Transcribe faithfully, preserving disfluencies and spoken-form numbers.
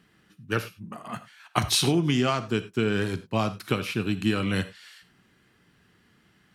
עצרו מיד את ברד כאשר הגיע ל...